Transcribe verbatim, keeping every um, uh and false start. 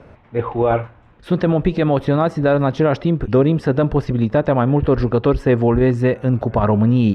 de jugar. Suntem un pic emoționați, dar în același timp dorim să dăm posibilitatea mai multor jucători să evolueze în Cupa României.